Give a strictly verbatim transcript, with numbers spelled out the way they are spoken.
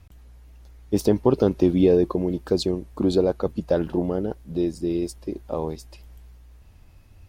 Esta importante vía de comunicación cruza la capital rumana desde este a oeste.